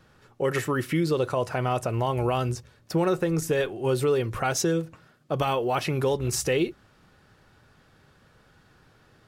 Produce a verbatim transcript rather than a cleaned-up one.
or just refusal to call timeouts on long runs. It's one of the things that was really impressive about watching Golden State.